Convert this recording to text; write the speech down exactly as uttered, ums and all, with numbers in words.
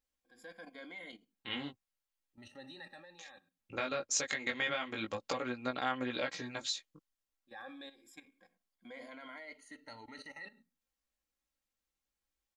ده سكن جامعي، امم. مش مدينة كمان يعني. لا لا، سكن جامعي، بعمل بضطر ان انا اعمل الاكل لنفسي. يا عم ستة، ما انا معاك ستة اهو، ماشي حلو.